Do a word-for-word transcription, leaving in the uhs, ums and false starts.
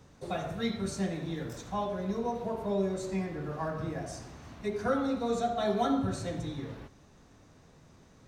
by three percent a year. It's called Renewable Portfolio Standard, or R P S. It currently goes up by one percent a year.